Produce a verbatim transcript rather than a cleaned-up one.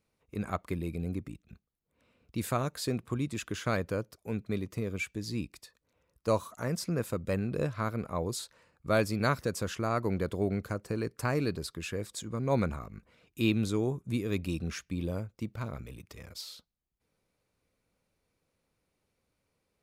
in abgelegenen Gebieten. Die FARC sind politisch gescheitert und militärisch besiegt. Doch einzelne Verbände harren aus, weil sie nach der Zerschlagung der Drogenkartelle Teile des Geschäfts übernommen haben, ebenso wie ihre Gegenspieler, die Paramilitärs.